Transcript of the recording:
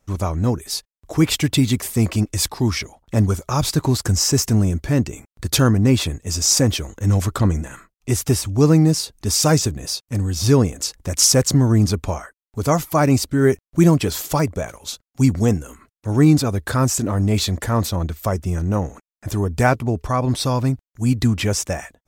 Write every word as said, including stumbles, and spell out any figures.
without notice. Quick strategic thinking is crucial, and with obstacles consistently impending, determination is essential in overcoming them. It's this willingness, decisiveness, and resilience that sets Marines apart. With our fighting spirit, we don't just fight battles, we win them. Marines are the constant our nation counts on to fight the unknown, and through adaptable problem solving, we do just that.